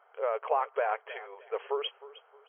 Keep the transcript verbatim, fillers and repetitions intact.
uh, clock back to the first